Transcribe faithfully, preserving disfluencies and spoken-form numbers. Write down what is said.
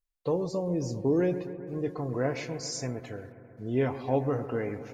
Towson is buried in the Congressional Cemetery, near Hoover Grave.